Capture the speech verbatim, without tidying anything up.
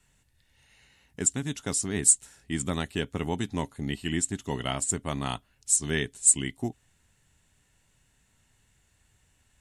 Estetička svest, izdanak je prvobitnog nihilističkog rascepa na svet sliku,